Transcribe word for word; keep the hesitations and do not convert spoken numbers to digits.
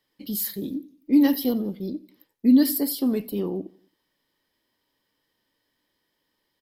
épicerie, une infirmerie, une station météo.